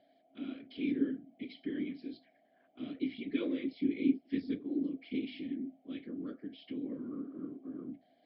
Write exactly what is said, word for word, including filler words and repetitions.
uh, catered experiences. Uh, if you go into a physical location, like a record store or, or, or